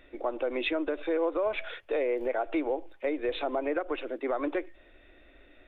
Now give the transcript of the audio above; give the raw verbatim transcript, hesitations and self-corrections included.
En cuanto a emisión de C O dos, eh, negativo, ¿eh? Y de esa manera, pues efectivamente